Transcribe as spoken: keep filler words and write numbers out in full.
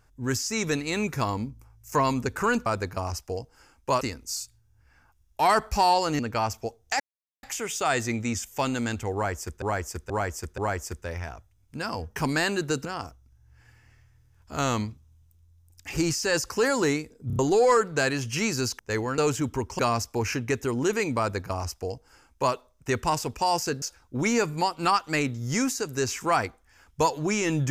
receive an income from the current by the gospel, but are Paul and in the gospel exercising these fundamental rights that the rights that the rights that the rights that they have? No, commanded that not. Um, he says clearly, the Lord, that is Jesus, they were those who proclaim the gospel should get their living by the gospel. But the Apostle Paul said, we have not made use of this right, but we endure